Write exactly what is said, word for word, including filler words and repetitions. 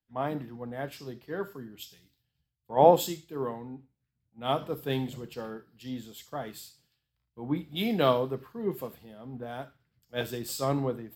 minded will naturally care for your state. For all seek their own, not the things which are Jesus Christ. But we ye know the proof of him, that as a son with a